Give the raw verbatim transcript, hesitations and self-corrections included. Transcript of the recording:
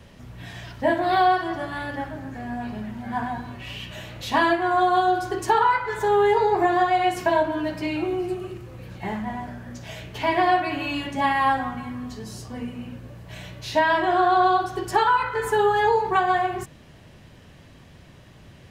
Child, the darkness will rise from the deep and carry you down into sleep. Child, the darkness will rise.